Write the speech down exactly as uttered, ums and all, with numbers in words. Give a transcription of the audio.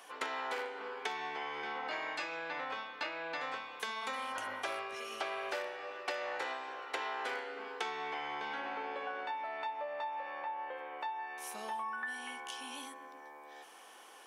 For making